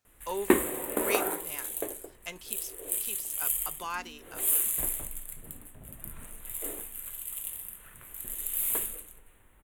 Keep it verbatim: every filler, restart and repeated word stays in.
over greater than, and keeps keeps a, a body of